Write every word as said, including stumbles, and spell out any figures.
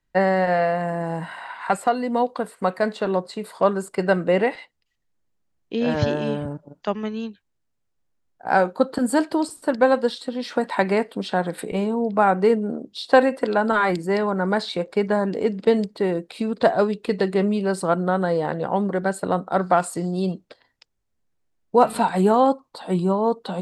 آآ حصل لي موقف ما كانش لطيف خالص كده امبارح. ايه في ايه؟ آآ طمنيني. آآ كنت نزلت وسط البلد أشتري شوية حاجات مش عارف إيه، وبعدين اشتريت اللي أنا عايزاه وأنا ماشية كده، لقيت بنت كيوتة أوي كده جميلة صغننة يعني عُمر مثلًا أربع سنين، واقفة مم. عياط، عياط،